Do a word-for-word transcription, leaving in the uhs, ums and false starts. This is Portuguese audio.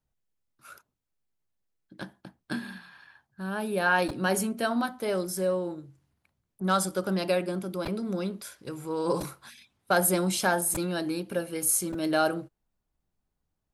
Ai, ai. Mas então, Matheus, eu. Nossa, eu tô com a minha garganta doendo muito. Eu vou fazer um chazinho ali pra ver se melhora um